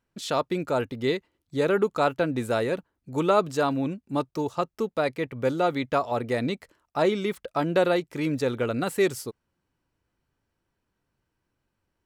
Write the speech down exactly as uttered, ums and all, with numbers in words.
Shopping ಕಾರ್ಟಿಗೆ, ಎರಡು carton desire, gulab jamun ಮತ್ತು ಹತ್ತು ಪ್ಯಾಕೆಟ್ ಬೆಲ್ಲ wheat organic, eyelift under eye cream gel ಗಳನ್ನ ಸೇರ್ಸು.